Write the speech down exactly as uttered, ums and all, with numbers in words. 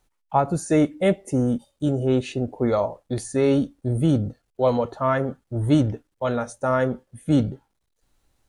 How to say empty in Haitian Creole? You say vide. One more time, vide. One last time, vide.